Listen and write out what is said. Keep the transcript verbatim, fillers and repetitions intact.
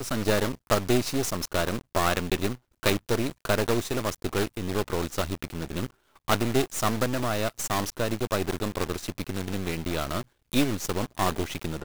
സഞ്ചാരം, തദ്ദേശീയ സംസ്കാരം, പാരമ്പര്യം, കൈത്തറി, കരകൗശല വസ്തുക്കൾ എന്നിവ പ്രോത്സാഹിപ്പിക്കുന്നതിനും അതിന്റെ സമ്പന്നമായ സാംസ്കാരിക പൈതൃകം പ്രദർശിപ്പിക്കുന്നതിനും വേണ്ടിയാണ് ഈ ഉത്സവം ആഘോഷിക്കുന്നത്.